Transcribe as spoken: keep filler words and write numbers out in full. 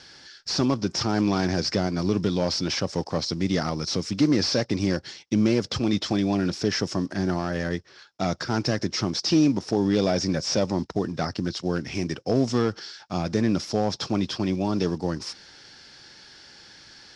some of the timeline has gotten a little bit lost in the shuffle across the media outlets. So if you give me a second here, in May of twenty twenty-one, an official from N R A uh, contacted Trump's team before realizing that several important documents weren't handed over. Uh, then in the fall of twenty twenty-one, they were going